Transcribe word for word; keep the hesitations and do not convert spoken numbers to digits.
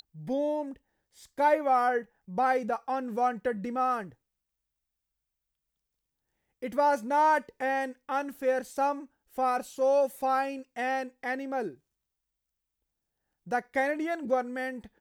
boomed skyward by the unwanted demand. It was not an unfair sum for so fine an animal. The Canadian government